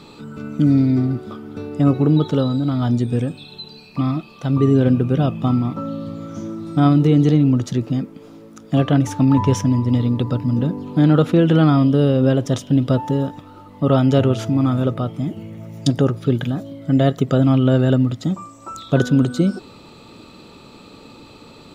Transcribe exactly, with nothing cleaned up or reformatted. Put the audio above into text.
எங்கள் குடும்பத்தில் வந்து நாங்கள் அஞ்சு பேர். நான், தம்பிதுங்க ரெண்டு பேர், அப்பா அம்மா. நான் வந்து இன்ஜினியரிங் முடிச்சிருக்கேன், எலக்ட்ரானிக்ஸ் கம்யூனிகேஷன் இன்ஜினியரிங் டிபார்ட்மெண்ட்டு. என்னோடய ஃபீல்டில் நான் வந்து வேலை சர்ச் பண்ணி பார்த்து ஒரு அஞ்சாறு வருஷமாக நான் வேலை பார்த்தேன் நெட்வொர்க் ஃபீல்டில். ரெண்டாயிரத்தி பதினாலில் வேலை முடித்தேன். படித்து முடித்து